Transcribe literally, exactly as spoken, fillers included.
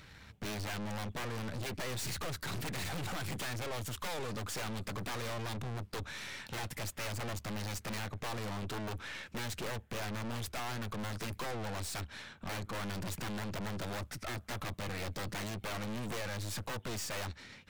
biisejä. Mulla on paljon, siitä ei ole siis koskaan pitänyt mitään selostuskoulutuksia, mutta kun paljon ollaan puhuttu lätkästä ja selostamisesta, niin aika paljon on tullut myöskin oppia. Mä muistan aina, kun me oltiin Kouvolassa aikoinaan tästä monta monta vuotta takaperin, ja tuota, J P oli mun viereisessä kopissa, ja,